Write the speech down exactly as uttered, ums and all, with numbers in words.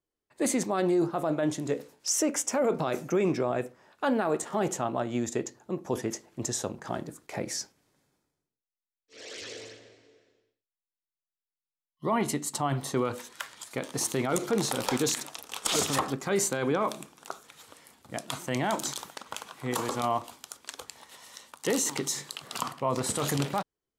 This is my new, have I mentioned it, six terabyte green drive, and now it's high time I used it and put it into some kind of case. Right, it's time to uh, get this thing open. So if we just open up the case, there we are. Get the thing out. Here is our disc. It's rather stuck in the plastic.